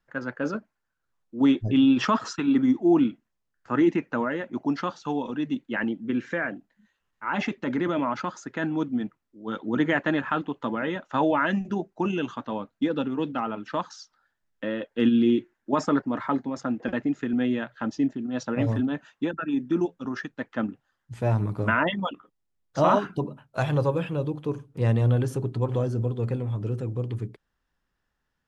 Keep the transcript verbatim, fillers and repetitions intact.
كذا كذا، والشخص اللي بيقول طريقه التوعيه يكون شخص هو اوريدي يعني بالفعل عاش التجربه مع شخص كان مدمن ورجع تاني لحالته الطبيعيه، فهو عنده كل الخطوات يقدر يرد على الشخص اللي وصلت مرحلته مثلا ثلاثين في المية خمسين في المية سبعين في المية، اه يقدر يديله الروشته الكامله. فاهمك. اه معايا ولا اه صح؟ طب احنا طب احنا يا دكتور، يعني انا لسه كنت برضو عايز برضو اكلم حضرتك برضو في